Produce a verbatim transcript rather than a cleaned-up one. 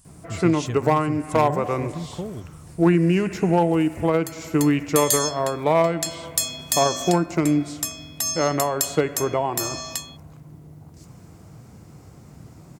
of divine providence, we mutually pledge to each other our lives, our fortunes, and our sacred honor.